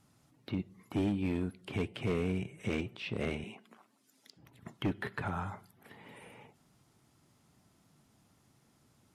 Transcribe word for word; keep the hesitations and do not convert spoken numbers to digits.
D U K K H A, Dukkha.